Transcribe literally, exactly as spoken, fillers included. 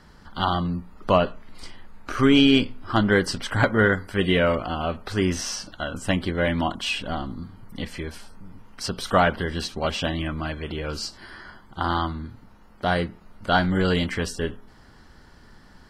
Um, but pre one hundred subscriber video, uh, please, uh, thank you very much um, if you've subscribed or just watched any of my videos. Um, I, I'm really interested